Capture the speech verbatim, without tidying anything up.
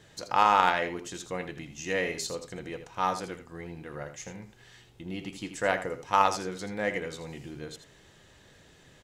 I, which is going to be J, so it's going to be a positive green direction. You need to keep track of the positives and negatives when you do this.